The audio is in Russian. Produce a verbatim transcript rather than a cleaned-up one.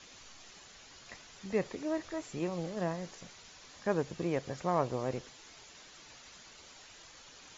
Сбер, ты говоришь красиво, мне нравится. Когда ты приятные слова говоришь.